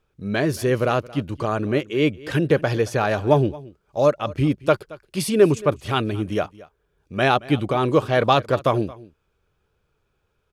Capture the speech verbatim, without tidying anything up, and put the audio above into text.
میں زیورات کی دکان میں ایک گھنٹے پہلے سے آیا ہوا ہوں اور ابھی تک کسی نے مجھ پر دھیان نہیں دیا۔ میں آپ کی دکان کو خیر باد کرتا ہوں۔